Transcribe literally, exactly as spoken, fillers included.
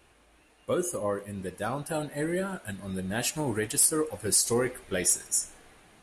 Both are in the downtown area and on the National Register of Historic Places.